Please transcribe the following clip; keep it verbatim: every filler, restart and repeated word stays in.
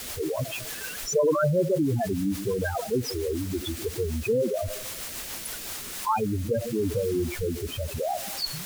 to watch. So when I heard that he had a youth build out recently, which is the Enjoy one, I was definitely very intrigued to check it out.